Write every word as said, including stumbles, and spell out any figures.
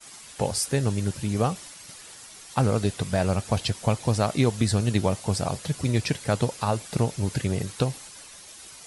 poste, non mi nutriva. Allora ho detto, beh, allora qua c'è qualcosa, io ho bisogno di qualcos'altro, e quindi ho cercato altro nutrimento.